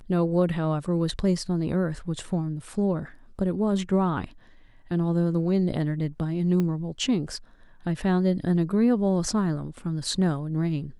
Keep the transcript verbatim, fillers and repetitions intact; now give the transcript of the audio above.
No wood, however, was placed on the earth which formed the floor, but it was dry, and although the wind entered it by innumerable chinks, I found it an agreeable asylum from the snow and rain.